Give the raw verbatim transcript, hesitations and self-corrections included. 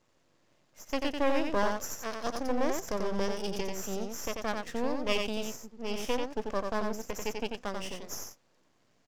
Statutory boards are autonomous government agencies set up through legislation to perform specific functions.